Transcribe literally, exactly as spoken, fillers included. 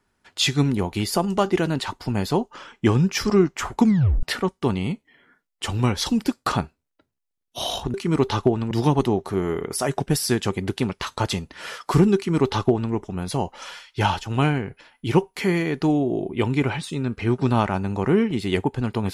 지금 여기 썸바디라는 작품에서 연출을 조금 틀었더니 정말 섬뜩한 어, 느낌으로 다가오는, 누가 봐도 그 사이코패스적인 느낌을 다 가진 그런 느낌으로 다가오는 걸 보면서 야, 정말 이렇게도 연기를 할 수 있는 배우구나라는 거를 이제 예고편을 통해서